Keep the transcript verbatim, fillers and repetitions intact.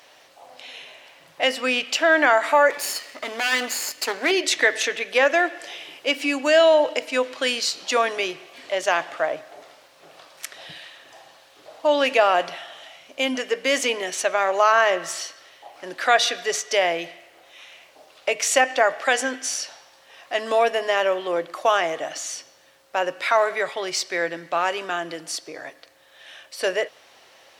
As we turn our hearts and minds to read Scripture together, if you will, if you'll please join me as I pray. Holy God, into the busyness of our lives and the crush of this day, accept our presence, and more than that, O Lord, quiet us by the power of your Holy Spirit in body, mind, and spirit, so that